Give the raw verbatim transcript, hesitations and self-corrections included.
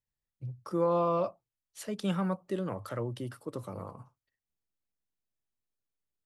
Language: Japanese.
僕は、最近ハマってるのはカラオケ行くことかな。